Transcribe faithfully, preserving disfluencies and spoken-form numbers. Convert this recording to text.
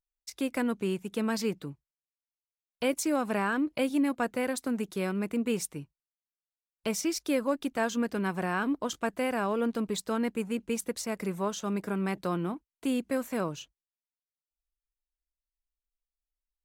και ικανοποιήθηκε μαζί του. Έτσι ο Αβραάμ έγινε ο πατέρας των δικαίων με την πίστη. Εσείς και εγώ κοιτάζουμε τον Αβραάμ ως πατέρα όλων των πιστών επειδή πίστεψε ακριβώς όμικρον με τόνο, τι είπε ο Θεός.